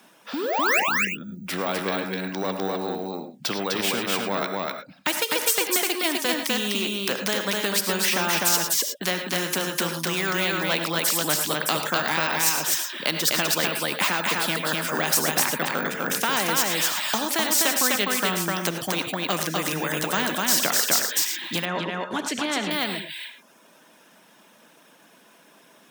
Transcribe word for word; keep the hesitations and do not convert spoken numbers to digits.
drive in level level titillation or what? what? I think it's significant that the, the, the like those those shots, the the the, the leering like like let's look up her ass and just kind of like like have the camera rest the back of her, her thighs. All that is separated from the point of the movie where the violence starts. You know, you know, once again.